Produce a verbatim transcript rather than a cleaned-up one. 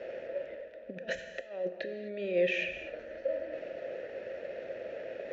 Да ты умеешь.